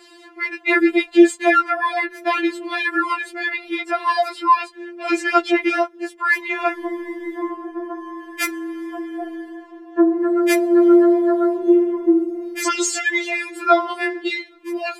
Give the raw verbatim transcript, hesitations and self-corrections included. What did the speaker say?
When everything just down the road, that is why everyone is moving here to all the shores. Let's go check out this brand new. So soon as you enter the home, you